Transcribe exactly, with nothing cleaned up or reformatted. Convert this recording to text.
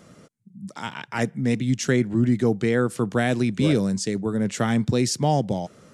I, I maybe you trade Rudy Gobert for Bradley Beal right. and say we're going to try and play small ball.